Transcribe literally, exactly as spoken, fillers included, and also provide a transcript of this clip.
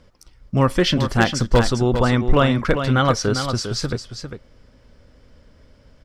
More efficient More attacks efficient are possible, attacks are possible by employing cryptanalysis to specific. specific.